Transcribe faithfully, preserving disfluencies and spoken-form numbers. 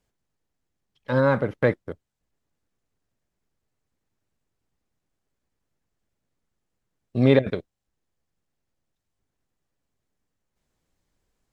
Ah, perfecto. Mira tú.